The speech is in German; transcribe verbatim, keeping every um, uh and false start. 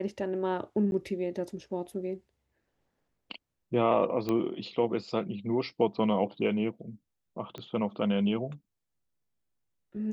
ich dann immer unmotivierter zum Sport zu gehen. Ja, also ich glaube, es ist halt nicht nur Sport, sondern auch die Ernährung. Achtest du denn auf deine Ernährung?